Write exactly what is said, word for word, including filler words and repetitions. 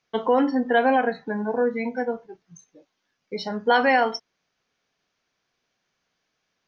Al balcó ens entrava la resplendor rogenca del crepuscle, que eixamplava els